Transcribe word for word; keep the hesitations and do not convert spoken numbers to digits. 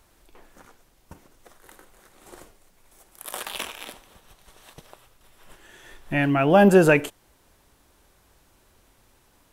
And my lenses, I